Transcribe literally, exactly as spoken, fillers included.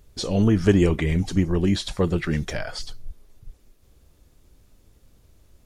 Its only video game to be released for the Dreamcast.